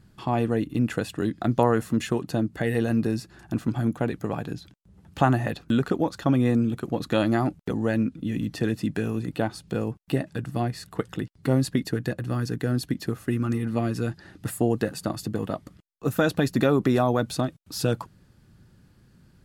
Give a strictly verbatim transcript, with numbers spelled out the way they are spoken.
high-rate interest route and borrow from short-term payday lenders and from home credit providers. Plan ahead. Look at what's coming in, look at what's going out, your rent, your utility bills, your gas bill. Get advice quickly. Go and speak to a debt advisor, go and speak to a free money advisor before debt starts to build up. The first place to go would be our website, Circle.